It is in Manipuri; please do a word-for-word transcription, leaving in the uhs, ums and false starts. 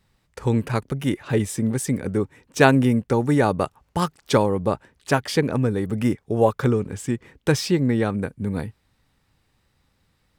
ꯊꯣꯡ-ꯊꯥꯛꯄꯒꯤ ꯍꯩꯁꯤꯡꯕꯁꯤꯡ ꯑꯗꯨ ꯆꯥꯡꯌꯦꯡ ꯇꯧꯕ ꯌꯥꯕ ꯄꯥꯛ-ꯆꯥꯎꯔꯕ ꯆꯥꯛꯁꯪ ꯑꯃ ꯂꯩꯕꯒꯤ ꯋꯥꯈꯜꯂꯣꯟ ꯑꯁꯤ ꯇꯁꯦꯡꯅ ꯌꯥꯝꯅ ꯅꯨꯡꯉꯥꯏ꯫